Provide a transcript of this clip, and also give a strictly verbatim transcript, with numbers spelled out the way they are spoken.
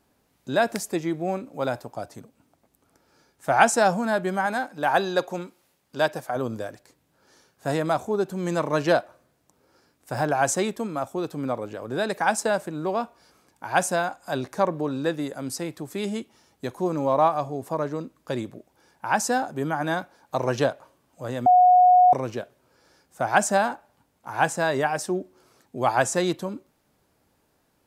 لا تستجيبون ولا تقاتلون. فعسى هنا بمعنى لعلكم لا تفعلون ذلك، فهي مأخوذة من الرجاء، فهل عسيتم مأخوذة من الرجاء، ولذلك عسى في اللغة عسى الكرب الذي أمسيت فيه يكون وراءه فرج قريب. عسى بمعنى الرجاء، وهي الرجاء، فعسى عسى يعسو، وعسيتم